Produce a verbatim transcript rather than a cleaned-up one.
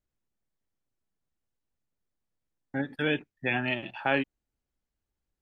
Evet, evet, yani her